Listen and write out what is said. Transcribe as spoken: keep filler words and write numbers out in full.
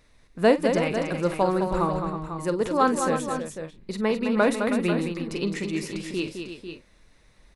Though the date of the following poem is a little uncertain, it may be most convenient to introduce it here.